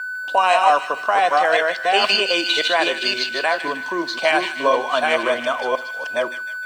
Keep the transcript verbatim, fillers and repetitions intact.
Apply our proprietary eighty-eight strategies to improve cash flow on your retina or